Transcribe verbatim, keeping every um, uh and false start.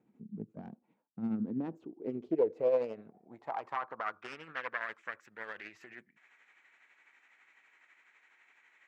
with that. Um, and that's in ketotarian, we t- I talk about gaining metabolic flexibility. So